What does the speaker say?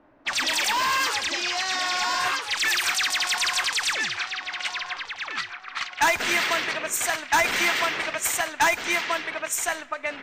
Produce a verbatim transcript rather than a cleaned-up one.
I keep on picking up myself. I keep on picking up myself. I keep on picking up myself again.